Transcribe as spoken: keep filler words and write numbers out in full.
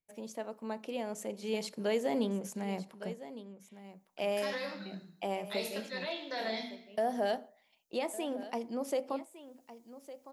que a gente tava com uma criança de acho que dois aninhos na época. Dois aninhos na época. É, Caramba! é, foi Aí bem fica pior chato. ainda, né? Aham. E assim, a- não sei quanto